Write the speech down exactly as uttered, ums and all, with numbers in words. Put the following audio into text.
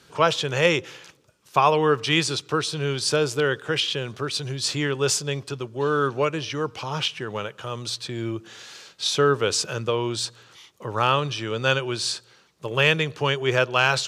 Question, hey, follower of Jesus, person who says they're a Christian, person who's here listening to the word, what is your posture when it comes to service and those around you? And then it was the landing point we had last